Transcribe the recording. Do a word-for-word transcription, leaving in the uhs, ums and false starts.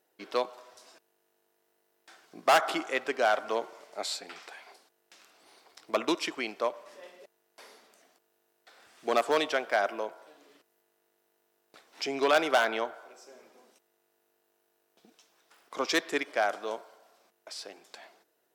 Bacchi Edgardo, assente. Balducci Quinto. Bonafoni Giancarlo. Cingolani Vanio. Crocetti Riccardo, assente.